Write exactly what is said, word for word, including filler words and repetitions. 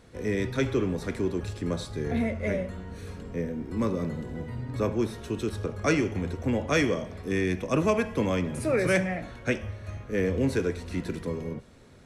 えー、タイトルも先ほど聞きまして、えーはいえー、まずあのザ・ボイス聴聴室から愛を込めて、この愛は、えー、とアルファベットの愛なんですね。そうですね、はい、えー、音声だけ聞いてると